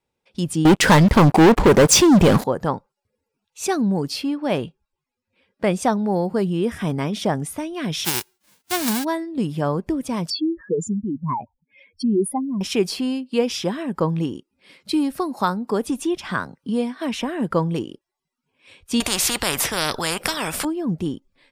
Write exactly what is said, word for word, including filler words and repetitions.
以及传统古朴的庆典活动。项目区位，本项目位于海南省三亚市大龙湾旅游度假区核心地带，距三亚市区约十二公里，距凤凰国际机场约二十二公里。基地西北侧为高尔夫用地，